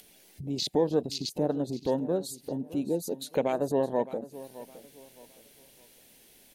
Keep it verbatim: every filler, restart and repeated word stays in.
Disposa de cisternes i tombes antigues excavades a la roca.